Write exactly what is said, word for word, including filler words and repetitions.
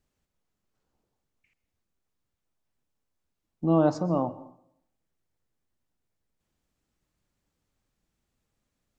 Não, essa não.